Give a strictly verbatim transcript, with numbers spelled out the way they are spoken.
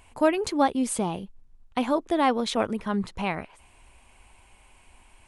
According to what you say, I hope that I will shortly come to Paris.